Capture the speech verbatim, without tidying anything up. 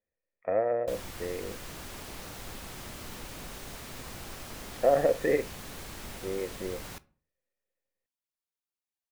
Ah, sí. Ah, sí. Sí, sí.